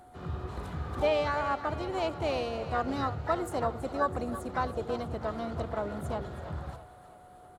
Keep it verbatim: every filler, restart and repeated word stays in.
De, a partir de este torneo, ¿cuál es el objetivo principal que tiene este torneo interprovincial?